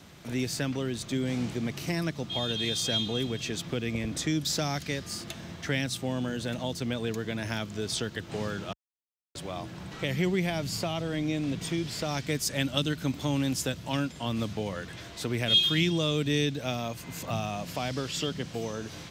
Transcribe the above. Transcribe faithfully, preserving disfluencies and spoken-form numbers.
The assembler is doing the mechanical part of the assembly, which is putting in tube sockets, transformers, and ultimately we're going to have the circuit board uh, as well. Okay, here we have soldering in the tube sockets and other components that aren't on the board. So we had a preloaded uh, uh, fiber circuit board